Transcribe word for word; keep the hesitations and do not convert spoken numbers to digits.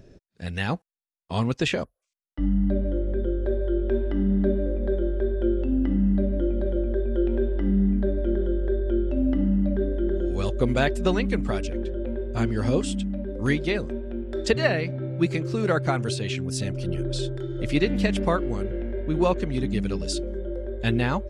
And now, on with the show. Welcome back to the Lincoln Project. I'm your host, Reed Galen. Today, we conclude our conversation with Sam Quinones. If you didn't catch part one, we welcome you to give it a listen. And now,